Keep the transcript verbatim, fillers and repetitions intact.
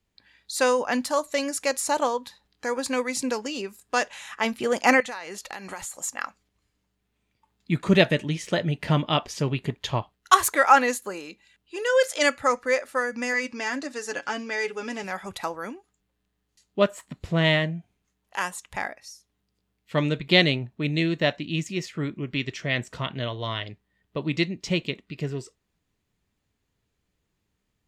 So until things get settled, there was no reason to leave, but I'm feeling energized and restless now. You could have at least let me come up so we could talk. Oscar, honestly, you know it's inappropriate for a married man to visit unmarried women in their hotel room? What's the plan? Asked Paris. From the beginning, we knew that the easiest route would be the transcontinental line, but we didn't take it because it was